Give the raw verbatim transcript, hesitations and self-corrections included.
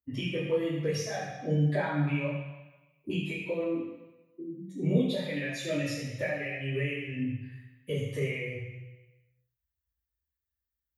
ti te puede empezar un cambio y que con muchas generaciones se instale a nivel este,